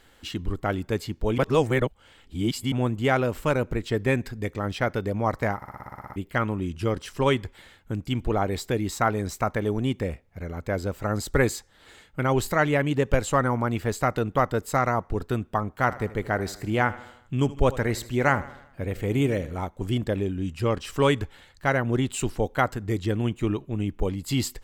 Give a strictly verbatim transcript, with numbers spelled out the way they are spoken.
și brutalității politice, este mondială fără precedent declanșată de moartea americanului George Floyd în timpul arestării sale în Statele Unite, relatează France Press. În Australia, mii de persoane au manifestat în toată țara purtând pancarte pe care scria "Nu pot respira", referire la cuvintele lui George Floyd, care a murit sufocat de genunchiul unui polițist.